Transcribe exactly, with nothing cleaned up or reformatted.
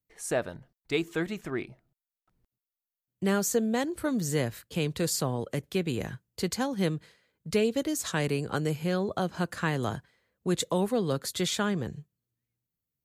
seven. Day thirty-three. Now some men from Ziph came to Saul at Gibeah to tell him, David is hiding on the hill of Hachilah, which overlooks Jeshimon.